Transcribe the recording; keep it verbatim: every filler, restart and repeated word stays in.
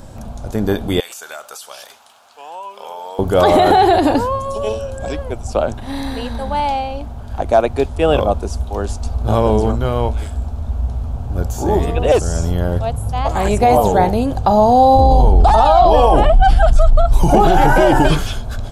I think that we exit out this way. Oh god. I think we're this way. Lead the way. I got a good feeling oh. about this forest. Oh no. Let's see. Ooh, look at this. What's, here. What's that? Are you guys Whoa. running? Oh. Oh. Whoa.